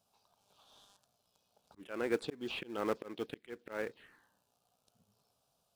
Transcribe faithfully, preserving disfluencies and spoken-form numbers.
জানা গেছে, বিশ্বের নানা প্রান্ত থেকে প্রায়